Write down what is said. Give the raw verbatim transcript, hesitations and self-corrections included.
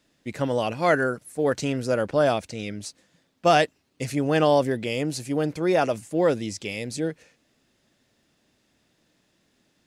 become a lot harder for teams that are playoff teams. But if you win all of your games, if you win three out of four of these games, you're